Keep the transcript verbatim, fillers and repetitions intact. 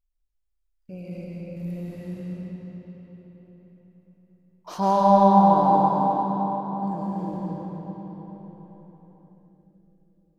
へえ。はあ。うんうんうん。